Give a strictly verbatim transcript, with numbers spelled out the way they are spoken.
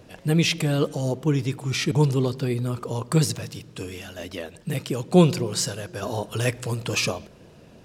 Nem is kell a politikus gondolatainak a közvetítője legyen. Neki a kontroll szerepe a legfontosabb.